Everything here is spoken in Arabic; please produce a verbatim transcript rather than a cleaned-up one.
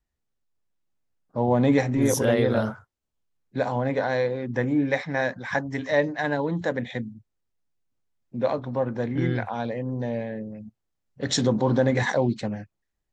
هو نجح دي ازاي قليلة. بقى؟ لا هو نجح، دليل اللي احنا لحد الآن أنا وأنت بنحبه. ده أكبر دليل امم على إن اتش دبور ده نجح قوي كمان.